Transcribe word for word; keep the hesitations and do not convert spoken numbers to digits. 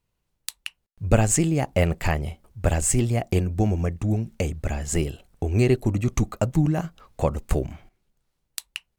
Brasilia en kanye? Brasilia en boma maduong' ei Brazil. Ong'ere kod jotuk adhula kod thum.